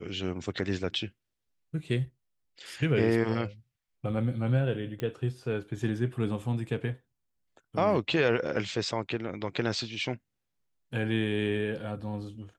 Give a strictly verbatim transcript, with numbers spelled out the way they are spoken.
je me focalise là-dessus. Ok. Oui, bah, Et, euh, j'espère. Bah, ma, ma mère, elle est éducatrice euh, spécialisée pour les enfants handicapés. Donc, ah, du ok, coup, elle, elle fait ça en quelle, dans quelle institution? elle est ah, dans